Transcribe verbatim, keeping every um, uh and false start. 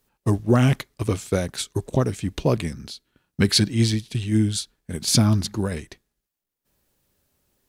A rack of effects or quite a few plugins makes it easy to use, and it sounds great.